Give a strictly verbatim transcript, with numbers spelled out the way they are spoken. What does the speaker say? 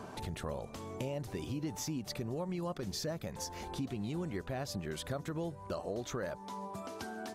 control. And the heated seats can warm you up in seconds, keeping you and your passengers comfortable the whole trip.